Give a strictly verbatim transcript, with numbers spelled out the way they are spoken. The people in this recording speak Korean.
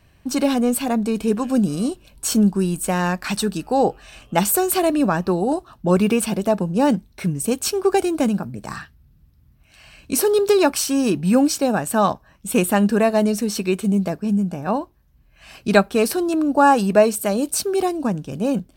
손질을 하는 사람들 대부분이 친구이자 가족이고 낯선 사람이 와도 머리를 자르다 보면 금세 친구가 된다는 겁니다. 이 손님들 역시 미용실에 와서 세상 돌아가는 소식을 듣는다고 했는데요. 이렇게 손님과 이발사의 친밀한 관계는